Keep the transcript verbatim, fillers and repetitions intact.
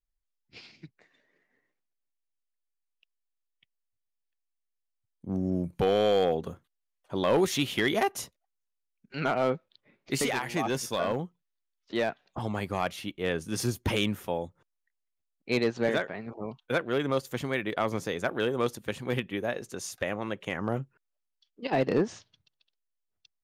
Ooh, bold. Hello? Is she here yet? No. Is she actually this slow? Yeah. Oh my god, she is. This is painful. It is very is that, painful. Is that really the most efficient way to do? I was gonna say, is that really the most efficient way to do that? Is to spam on the camera? Yeah, it is.